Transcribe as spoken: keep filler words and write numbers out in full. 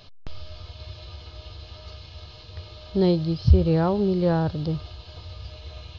найди сериал миллиарды